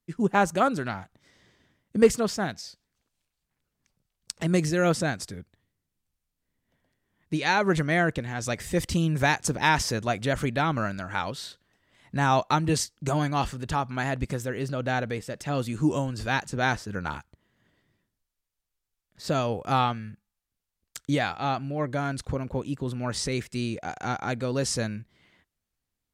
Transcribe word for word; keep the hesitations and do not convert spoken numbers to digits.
who has guns or not. It makes no sense. It makes zero sense, dude. The average American has like fifteen vats of acid like Jeffrey Dahmer in their house. Now, I'm just going off of the top of my head because there is no database that tells you who owns vats of acid or not. So, um, yeah, uh, more guns, quote unquote, equals more safety. I, I, I'd go, listen,